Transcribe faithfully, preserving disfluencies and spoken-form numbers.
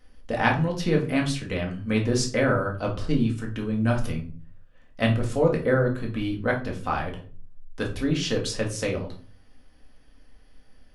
The Admiralty of Amsterdam made this error a plea for doing nothing, and before the error could be rectified, the three ships had sailed.